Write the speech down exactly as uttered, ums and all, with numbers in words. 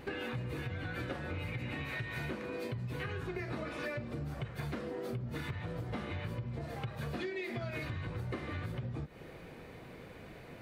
Answer that question. You need money.